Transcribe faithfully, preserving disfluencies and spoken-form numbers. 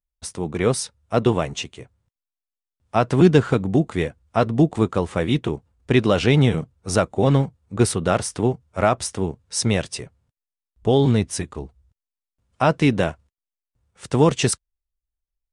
грез, одуванчики. От выдоха к букве, от буквы к алфавиту, предложению, закону, государству, рабству, смерти. Полный цикл. От и до. В творческом